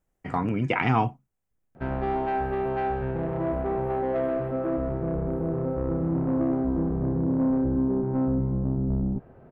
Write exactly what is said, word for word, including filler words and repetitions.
Còn Nguyễn Trãi không?